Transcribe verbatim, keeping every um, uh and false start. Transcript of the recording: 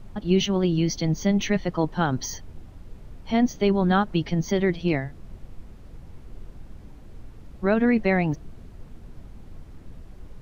not usually used in centrifugal pumps. Hence they will not be considered here. Rotary bearings.